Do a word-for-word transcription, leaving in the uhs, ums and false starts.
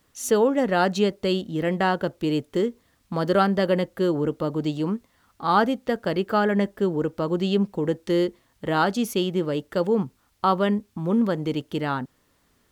சோழ ராஜ்யத்தை இரண்டாகப் பிரித்து மதுராந்தகனுக்கு ஒரு பகுதியும் ஆதித்த கரிகாலனுக்கு ஒரு பகுதியும் கொடுத்து ராஜி செய்து வைக்கவும் அவன் முன் வந்திருக்கிறான்.